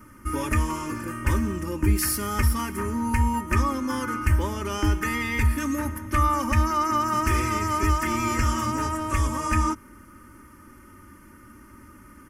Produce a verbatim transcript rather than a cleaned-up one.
পৰক অন্ধবিশ্বাস আৰু ভ্ৰমৰ পৰা দেশ মুক্ত